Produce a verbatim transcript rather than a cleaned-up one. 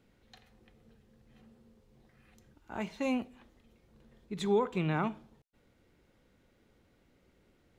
I think it's working now.